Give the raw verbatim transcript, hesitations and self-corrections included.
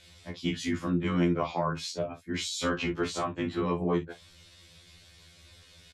That keeps you from doing the hard stuff. You're searching for something to avoid that.